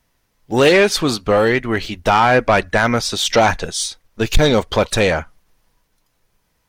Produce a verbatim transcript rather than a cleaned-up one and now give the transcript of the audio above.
Laius was buried where he died by Damasistratus, the king of Plataea.